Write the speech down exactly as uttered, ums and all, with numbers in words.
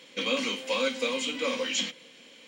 Amount of five thousand dollars.